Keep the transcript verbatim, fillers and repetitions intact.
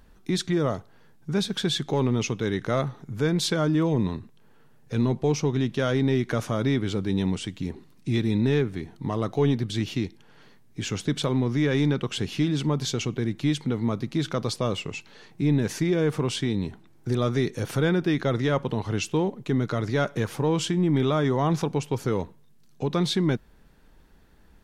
ή σκληρά, δεν σε ξεσηκώνουν εσωτερικά, δεν σε αλλοιώνουν. Ενώ πόσο γλυκιά είναι η καθαρή βυζαντινή μουσική. Ειρηνεύει, μαλακώνει την ψυχή. Η σωστή ψαλμοδία είναι το ξεχύλισμα της εσωτερικής πνευματικής καταστάσεως. Είναι θεία εφροσύνη. Δηλαδή εφραίνεται η καρδιά από τον Χριστό και με καρδιά εφρόσυνη μιλάει ο άνθρωπος στο Θεό. Όταν συμμετέχει